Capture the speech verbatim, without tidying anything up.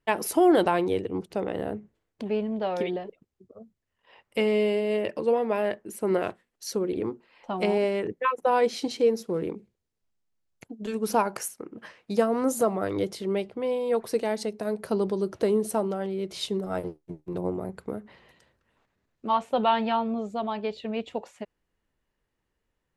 Ya sonradan gelir muhtemelen Benim de gibi öyle. geliyor. Ee, o zaman ben sana sorayım. Tamam. Ee, biraz daha işin şeyini sorayım. Duygusal kısmında. Yalnız zaman geçirmek mi yoksa gerçekten kalabalıkta insanlarla iletişim halinde olmak mı? Aslında ben yalnız zaman geçirmeyi çok seviyorum.